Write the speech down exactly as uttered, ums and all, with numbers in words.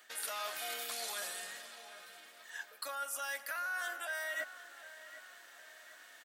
Cause I can't wait.